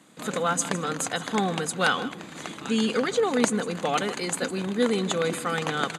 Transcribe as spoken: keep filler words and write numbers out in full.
for the last few months at home as well. The original reason that we bought it is that we really enjoy frying up